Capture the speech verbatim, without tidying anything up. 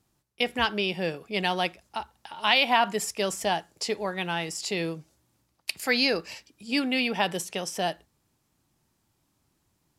if not me, who? You know, like uh, I have this skill set to organize to, for you, you knew you had the skill set